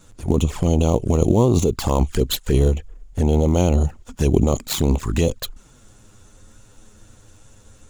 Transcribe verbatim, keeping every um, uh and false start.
They were to find out what it was that Tom Phipps feared, and in a manner that they would not soon forget.